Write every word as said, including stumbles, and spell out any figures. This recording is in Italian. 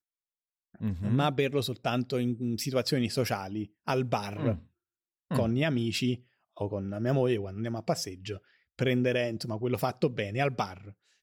mm-hmm. ma berlo soltanto in situazioni sociali, al bar, mm. con mm. gli amici o con mia moglie quando andiamo a passeggio, prendere insomma quello fatto bene al bar,